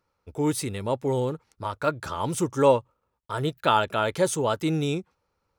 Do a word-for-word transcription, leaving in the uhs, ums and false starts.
cinema पळोवन म्हाका घाम सुटलो आनी काळकाळख्या सुवातींनी